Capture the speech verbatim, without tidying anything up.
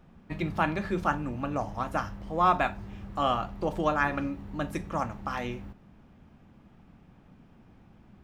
กินฟันก็คือฟันหนูมันหลอจ้ะเพราะว่าแบบเอ่อตัวฟลูออไรด์มันมันสึกกร่อนออกไป